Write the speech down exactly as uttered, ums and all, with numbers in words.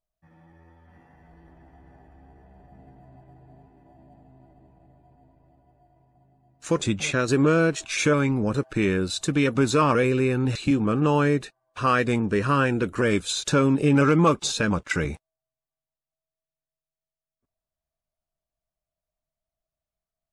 Footage has emerged showing what appears to be a bizarre alien humanoid, hiding behind a gravestone in a remote cemetery.